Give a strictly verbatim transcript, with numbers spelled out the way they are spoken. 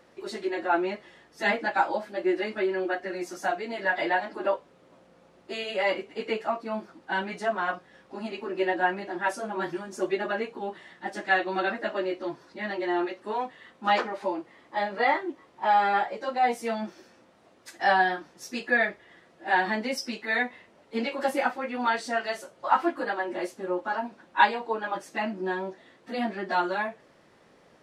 Hindi ko siya ginagamit. Kahit naka-off, nag-drain pa yun yung battery. So sabi nila, kailangan ko daw i-take out yung uh, Mediamab kung hindi ko ginagamit. Ang hassle naman nun. So binabalik ko at saka gumagamit ako nito. Yan ang ginamit kong microphone. And then, uh, ito guys, yung uh, speaker, uh, handy speaker. Hindi ko kasi afford yung Marshall guys. Afford ko naman guys, pero parang ayaw ko na mag-spend ng three hundred dollars.